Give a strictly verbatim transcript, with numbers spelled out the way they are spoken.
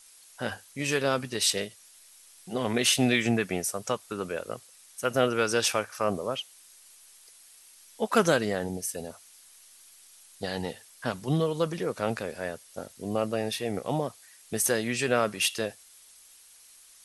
Heh, Yücel abi de şey. Normal işinde gücünde bir insan. Tatlı da bir adam. Zaten arada biraz yaş farkı falan da var. O kadar yani mesela. Yani ha bunlar olabiliyor kanka hayatta. Bunlardan yana şey mi? Ama mesela Yücel abi işte